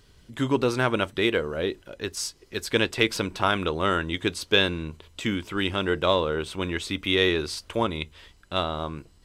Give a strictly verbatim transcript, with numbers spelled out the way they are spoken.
Google doesn't have enough data, right? It's it's going to take some time to learn. You could spend two, three hundred dollars when your C P A is twenty. Um,